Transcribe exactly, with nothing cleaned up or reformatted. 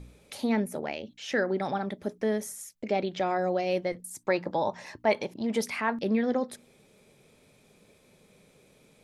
cans away. Sure, we don't want them to put the spaghetti jar away that's breakable, but if you just have in your little